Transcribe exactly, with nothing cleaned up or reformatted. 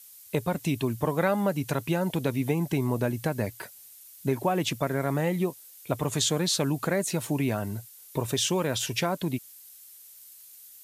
è partito il programma di trapianto da vivente in modalità D E C, del quale ci parlerà meglio la professoressa Lucrezia Furian, professore associato di